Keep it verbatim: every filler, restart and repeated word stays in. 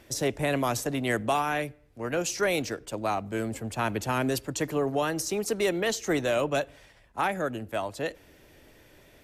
Say Panama City nearby. We're no stranger to loud booms from time to time. This particular one seems to be a mystery, though, but I heard and felt it.